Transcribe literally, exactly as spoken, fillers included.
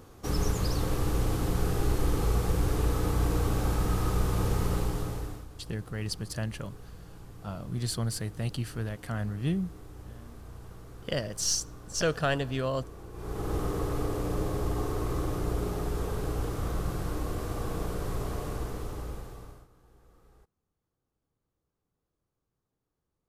Their greatest potential. Uh, we just want to say thank you for that kind review. Yeah, it's so kind of you all.